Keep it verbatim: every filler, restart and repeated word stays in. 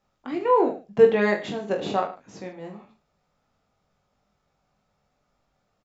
I know the directions that shark swim in.